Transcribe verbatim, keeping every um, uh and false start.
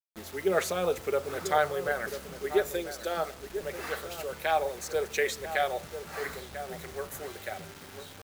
We get our silage put up in a timely manner. We get things done to make a difference to our cattle instead of chasing the cattle. We can, we can work for the cattle.